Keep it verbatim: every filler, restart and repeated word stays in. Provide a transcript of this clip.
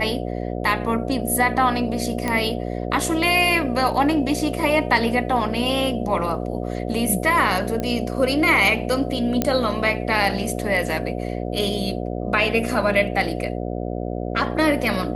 খাই, তারপর পিৎজাটা অনেক বেশি খাই। আসলে ব- অনেক বেশি খাই আর তালিকাটা অনেক বড় আপু। লিস্টটা যদি ধরি না, একদম তিন মিটার লম্বা একটা লিস্ট হয়ে যাবে এই বাইরে খাবারের তালিকা। আপনার কেমন?